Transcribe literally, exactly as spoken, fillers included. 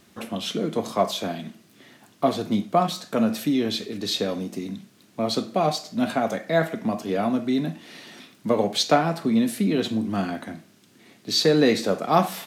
van sleutelgat zijn. Als het niet past, kan het virus de cel niet in. Maar als het past, dan gaat er erfelijk materiaal naar binnen waarop staat hoe je een virus moet maken. De cel leest dat af